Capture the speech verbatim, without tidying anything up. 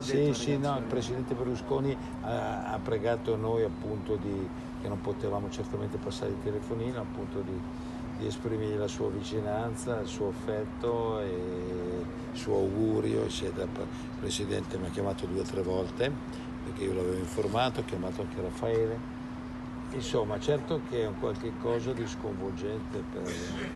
Sì, sì, no, il Presidente Berlusconi ha, ha pregato noi appunto di, che non potevamo certamente passare il telefonino, appunto di, di esprimergli la sua vicinanza, il suo affetto e il suo augurio, eccetera. Il Presidente mi ha chiamato due o tre volte perché io l'avevo informato, ho chiamato anche Raffaele. Insomma, certo che è un qualche cosa di sconvolgente per